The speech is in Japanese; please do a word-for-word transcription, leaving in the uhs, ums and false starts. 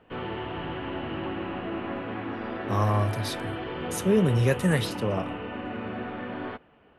ああ、確かに。そういうの苦手な人は